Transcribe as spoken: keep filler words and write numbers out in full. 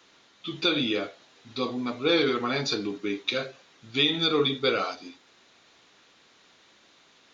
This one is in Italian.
Tuttavia, dopo una breve permanenza in Lubecca, vennero liberati.